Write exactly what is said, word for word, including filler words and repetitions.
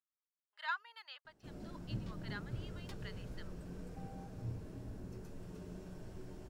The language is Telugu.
గ్రామీణ నేపథ్యంతో ఇది ఒక రమణీయమైన ప్రదేశం.